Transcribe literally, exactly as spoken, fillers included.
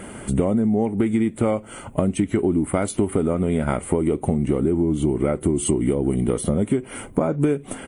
دان مرغ بگیرید تا آنچه که علوف است و فلان و این حرفا یا کنجاله و ذرت و سویا و این داستانا که باید به